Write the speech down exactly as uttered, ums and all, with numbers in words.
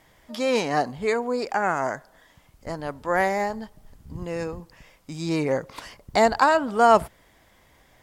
Again, here we are in a brand new year. And I love